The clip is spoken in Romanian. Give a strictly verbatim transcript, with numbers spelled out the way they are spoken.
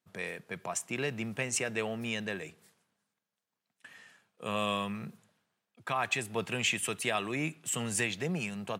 pe, pe pastile din pensia de o mie de lei. Ca acest bătrân și soția lui sunt zeci de mii în toată